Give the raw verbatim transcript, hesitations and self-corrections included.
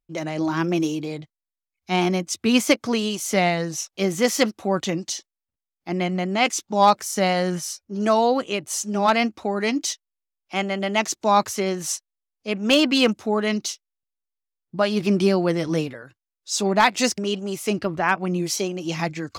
that I laminated. And it basically says, is this important? And then the next box says, no, it's not important. And then the next box is, it may be important, but you can deal with it later. So that just made me think of that when you were saying that you had your